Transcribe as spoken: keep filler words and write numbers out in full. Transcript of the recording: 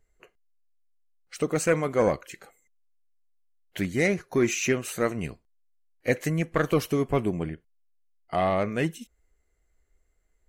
Что касаемо галактик, то я их кое с чем сравнил. Это не про то, что вы подумали. А найдите